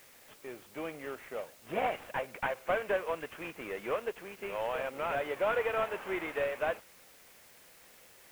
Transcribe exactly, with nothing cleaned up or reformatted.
is doing your show. Yes, I, I found out on the Tweety. Are you on the Tweety? No, I am not. Yeah, you got to get on the Tweety, Dave. That's